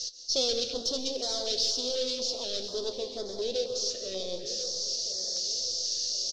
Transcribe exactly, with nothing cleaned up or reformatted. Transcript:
So we continue our series on biblical hermeneutics, and